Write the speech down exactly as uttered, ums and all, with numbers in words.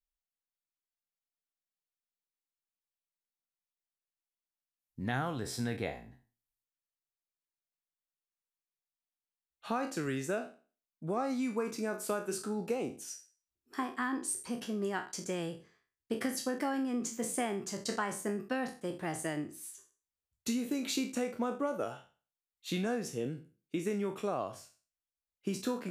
Now listen again. Hi, Teresa. Why are you waiting outside the school gates? My aunt's picking me up today because we're going into the centre to buy some birthday presents. Do you think she'd take my brother? She knows him. He's in your class. He's talking